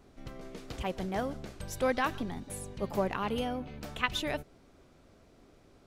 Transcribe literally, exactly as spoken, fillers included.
Type a note, store documents, record audio, capture a